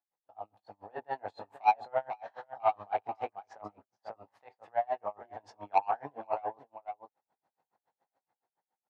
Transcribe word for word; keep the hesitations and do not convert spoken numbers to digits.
um, some ribbon or some fiber. Um, I can take some some thick thread or even some yarn, and what I will what I will